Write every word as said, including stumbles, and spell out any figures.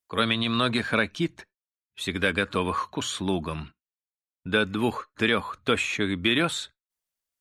Кроме немногих ракит, всегда готовых к услугам, до двух-трех тощих берез,